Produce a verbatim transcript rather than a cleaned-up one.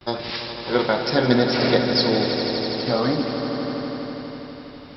I've got about ten minutes to get this all going.